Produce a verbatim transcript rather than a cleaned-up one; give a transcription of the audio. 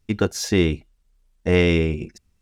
let's see, a